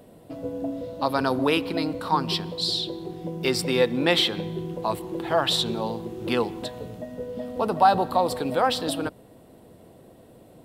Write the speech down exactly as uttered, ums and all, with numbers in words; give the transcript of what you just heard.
of an awakening conscience is the admission of personal guilt. What the Bible calls conversion is when a